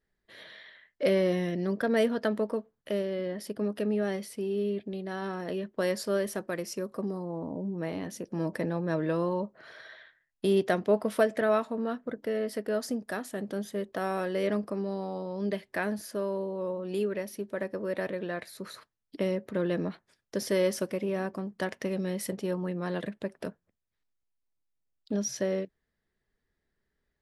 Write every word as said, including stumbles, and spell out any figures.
Eh, nunca me dijo tampoco eh, así como que me iba a decir ni nada y después de eso desapareció como un mes, así como que no me habló y tampoco fue al trabajo más porque se quedó sin casa, entonces estaba, le dieron como un descanso libre así para que pudiera arreglar sus eh, problemas. Entonces eso quería contarte que me he sentido muy mal al respecto. No sé.